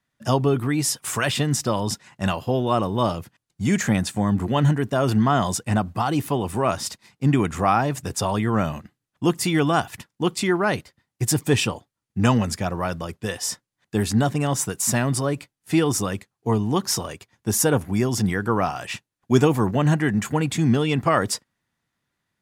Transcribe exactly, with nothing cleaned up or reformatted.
elbow grease, fresh installs, and a whole lot of love, you transformed one hundred thousand miles and a body full of rust into a drive that's all your own. Look to your left. Look to your right. It's official. No one's got a ride like this. There's nothing else that sounds like, feels like, or looks like the set of wheels in your garage. With over one hundred twenty-two million parts,